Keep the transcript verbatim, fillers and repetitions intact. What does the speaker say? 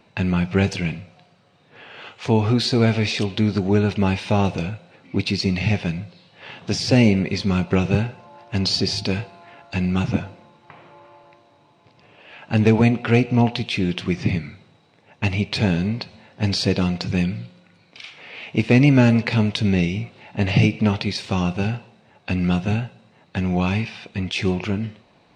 and my brethren. For whosoever shall do the will of my Father, which is in heaven, the same is my brother and sister and mother. And there went great multitudes with him, and he turned and said unto them, If any man come to me, and hate not his father, and mother, and wife, and children,